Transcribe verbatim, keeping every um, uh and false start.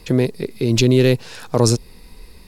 Všemi inženýry rozet